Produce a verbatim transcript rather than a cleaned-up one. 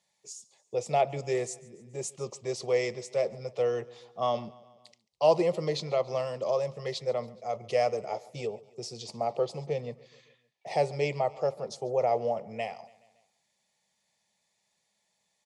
let's not do this. This looks this way, this, that, and the third. Um, all the information that I've learned, all the information that I'm, I've gathered, I feel, this is just my personal opinion, has made my preference for what I want now.